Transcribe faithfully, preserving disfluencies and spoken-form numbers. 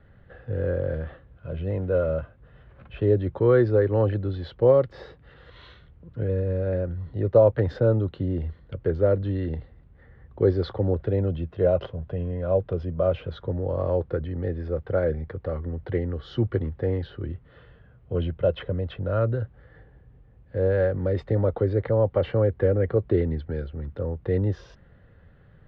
é, agenda cheia de coisa e longe dos esportes. É, e eu estava pensando que, apesar de coisas como o treino de triatlon tem altas e baixas, como a alta de meses atrás, em que eu estava num treino super intenso e hoje praticamente nada, é, mas tem uma coisa que é uma paixão eterna, que é o tênis mesmo. Então o tênis